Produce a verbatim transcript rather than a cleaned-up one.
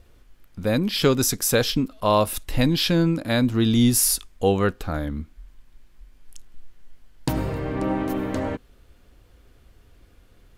Then show the succession of tension and release over time.